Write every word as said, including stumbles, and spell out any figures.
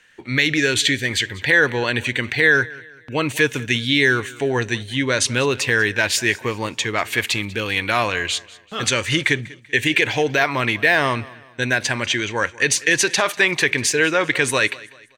maybe those two things are comparable. And if you compare one-fifth of the year for the U S military, that's the equivalent to about fifteen billion dollars. Huh. And so if he could if he could hold that money down, then that's how much he was worth. It's it's a tough thing to consider, though, because, like,